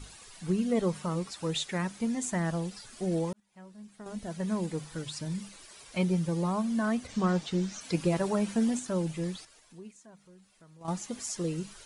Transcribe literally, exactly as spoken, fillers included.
We little folks were strapped in the saddles or held in front of an older person, and in the long night marches to get away from the soldiers, we suffered from loss of sleep,